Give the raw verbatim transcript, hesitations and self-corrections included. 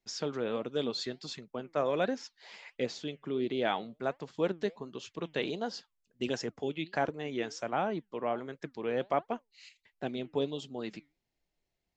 es alrededor de los ciento cincuenta dólares. Esto incluiría un plato fuerte con dos proteínas, dígase pollo y carne y ensalada y probablemente puré de papa. También podemos modificar